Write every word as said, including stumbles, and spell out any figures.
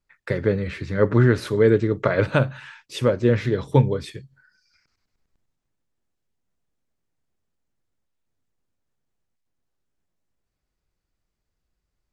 改变这个事情，而不是所谓的这个摆烂去把这件事给混过去。